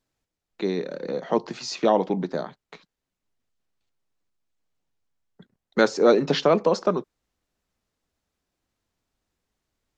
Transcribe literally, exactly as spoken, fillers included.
آه، حط في السي في على طول بتاعك. بس آه، انت اشتغلت اصلا؟